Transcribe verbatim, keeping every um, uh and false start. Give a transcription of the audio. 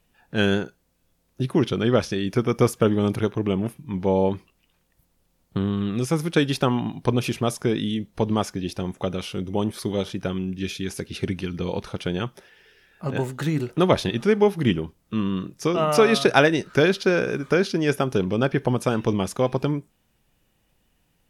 I kurczę, no i właśnie, i to, to, to sprawiło nam trochę problemów, bo no zazwyczaj gdzieś tam podnosisz maskę i pod maskę gdzieś tam wkładasz dłoń, wsuwasz i tam gdzieś jest jakiś rygiel do odhaczenia. Albo w grill. No właśnie, i tutaj było w grillu. Co, co jeszcze, ale nie, to jeszcze, to jeszcze nie jest tamten, bo najpierw pomacałem pod maską, a potem